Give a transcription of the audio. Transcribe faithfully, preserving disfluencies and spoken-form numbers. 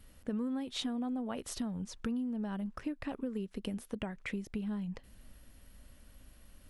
The moonlight shone on the white stones, bringing them out in clear-cut relief against the dark trees behind.